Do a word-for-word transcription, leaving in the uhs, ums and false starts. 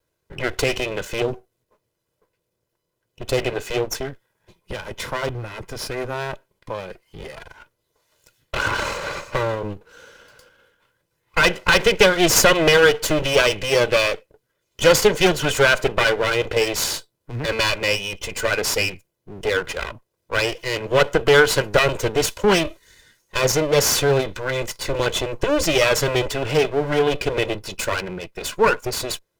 You're taking the field? You're taking the fields here? Yeah, I tried not to say that, but yeah. um, I I think there is some merit to the idea that Justin Fields was drafted by Ryan Pace mm-hmm. and Matt Nagy to try to save their job, right? And what the Bears have done to this point hasn't necessarily breathed too much enthusiasm into, hey, we're really committed to trying to make this work. This is